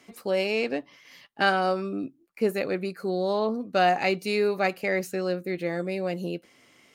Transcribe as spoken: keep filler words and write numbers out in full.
played, um, 'cause it would be cool, but I do vicariously live through Jeremy when he